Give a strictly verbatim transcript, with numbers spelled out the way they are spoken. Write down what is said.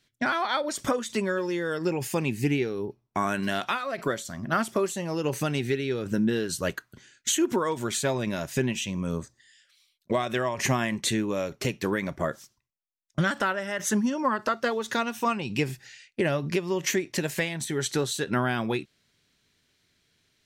Now, I was posting earlier a little funny video on, uh, I like wrestling, and I was posting a little funny video of The Miz, like, super overselling a finishing move while they're all trying to uh, take the ring apart. And I thought it had some humor. I thought that was kind of funny. Give, you know, give a little treat to the fans who are still sitting around waiting.